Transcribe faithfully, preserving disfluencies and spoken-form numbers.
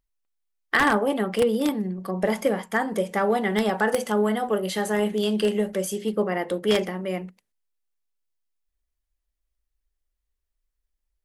Ah, bueno, qué bien, compraste bastante, está bueno, ¿no? Y aparte está bueno porque ya sabes bien qué es lo específico para tu piel también.